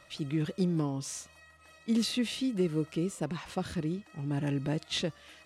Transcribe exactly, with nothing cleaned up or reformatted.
figure immense. Il suffit d'évoquer Sabah Fakhri, Omar al-Batch,